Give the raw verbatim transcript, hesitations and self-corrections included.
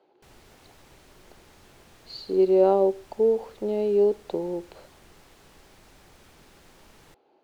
сериал кухня ютуб